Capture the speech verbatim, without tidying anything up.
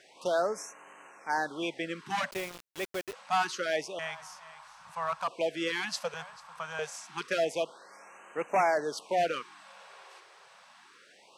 hotels, and we've been importing liquid pasteurized eggs for a couple of years for the, for the hotels that require this product.